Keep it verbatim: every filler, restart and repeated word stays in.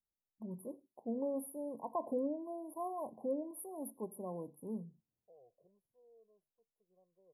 뭐지? 공을 쓴, 아까 공을 사, 공 쓰는 스포츠라고 했지. 어, 공 쓰는 스포츠긴 한데